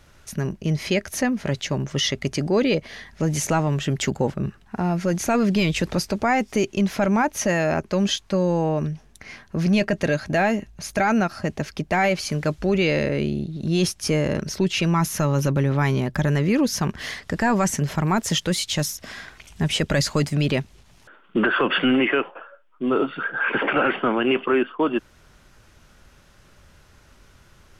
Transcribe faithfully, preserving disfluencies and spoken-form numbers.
инфекциям, врачом высшей категории Владиславом Жемчуговым. Владислав Евгеньевич, вот поступает информация о том, что в некоторых да, странах, это в Китае, в Сингапуре, есть случаи массового заболевания коронавирусом. Какая у вас информация, что сейчас вообще происходит в мире? Да, собственно, никакого страшного не происходит.